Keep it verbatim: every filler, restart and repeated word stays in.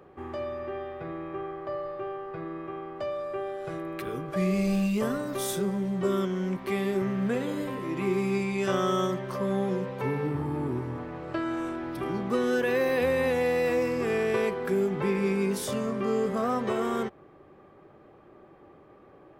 कभी आंसू बन के मेरी आँखों को तू भरे, कभी सुबह बन